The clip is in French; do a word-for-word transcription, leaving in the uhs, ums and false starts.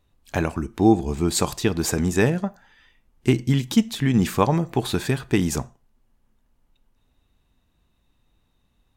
Alors le pauvre veut sortir de sa misère, et il quitte l'uniforme pour se faire paysan.